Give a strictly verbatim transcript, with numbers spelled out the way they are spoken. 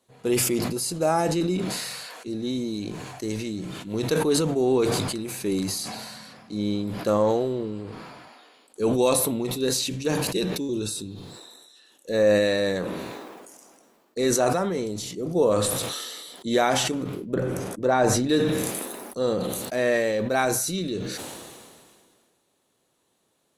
prefeito da cidade, ele, ele teve muita coisa boa aqui que ele fez. E, então, eu gosto muito desse tipo de arquitetura, assim. É, exatamente, eu gosto. E acho que Brasília... Ah, é, Brasília...